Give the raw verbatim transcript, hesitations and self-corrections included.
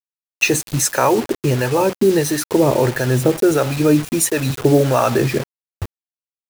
Český skaut je nevládní nezisková organizace zabývající se výchovou mládeže.